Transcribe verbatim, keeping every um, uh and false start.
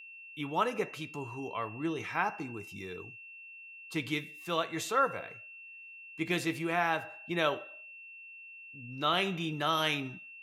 you want to get people who are really happy with you to give fill out your survey. Because if you have, you know, ninety-nine